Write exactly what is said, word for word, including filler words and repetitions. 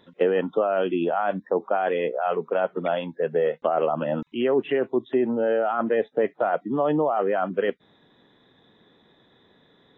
eventuali ani călcare a lucrat înainte de Parlament. Eu cel puțin am respectat. Noi nu aveam drept